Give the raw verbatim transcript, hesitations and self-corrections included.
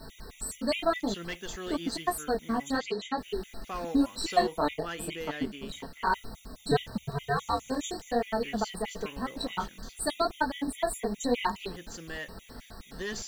So to make this really easy for you know, just follow along. So my eBay I D is struggle options. Hit submit. This